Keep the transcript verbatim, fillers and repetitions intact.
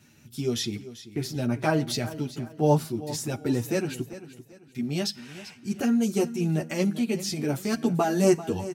οικείωση και στην ανακάλυψη αυτού του πόθου, στην απελευθέρωση του Φιμίας, ήταν για την Έμκε, για τη συγγραφέα, το μπαλέτο.